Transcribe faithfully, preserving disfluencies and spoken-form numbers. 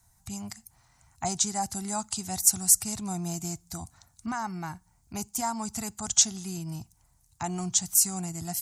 Ping. Hai girato gli occhi verso lo schermo e mi hai detto: «Mamma, mettiamo i tre porcellini». Annunciazione della